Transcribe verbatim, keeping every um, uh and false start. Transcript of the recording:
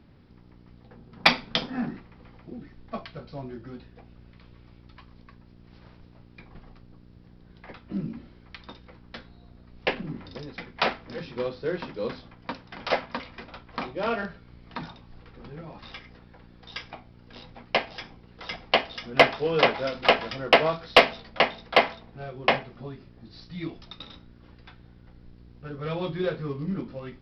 Mm. Holy fuck, that's on there good. Mm. There she goes, there she goes. You got her. Got it off. When you pull it like that, like a hundred bucks. That would have to pulley. It's steel. But, but I won't do that to aluminum pulley.